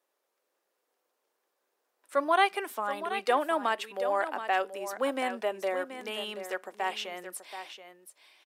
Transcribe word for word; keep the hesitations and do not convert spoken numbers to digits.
From what I can find, we don't know much more about these women than their names, their professions.